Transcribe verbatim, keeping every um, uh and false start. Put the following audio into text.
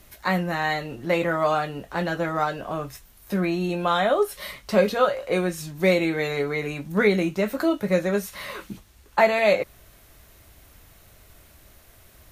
and then later on another run of three miles total. It was really, really, really, really difficult because it was, I don't know,